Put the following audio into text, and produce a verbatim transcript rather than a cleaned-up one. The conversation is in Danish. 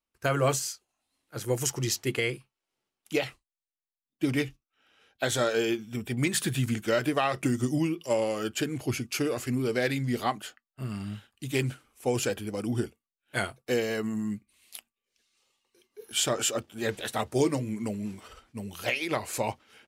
Der er vel også... Altså, hvorfor skulle de stikke af? Ja, det er jo det. Altså, øh, det, det mindste, de ville gøre, det var at dykke ud og tænde en projektør og finde ud af, hvad er det egentlig, vi er ramt. Mm. Igen, forudsatte, det var et uheld. Ja. Øhm, så så ja, altså, der er både nogle, nogle, nogle regler for,